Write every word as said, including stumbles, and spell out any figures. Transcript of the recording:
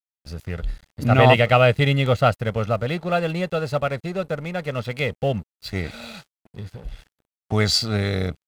Es decir, esta no. peli que acaba de decir Íñigo Sastre, pues la película del nieto desaparecido termina que no sé qué, ¡pum! Sí. Pues eh,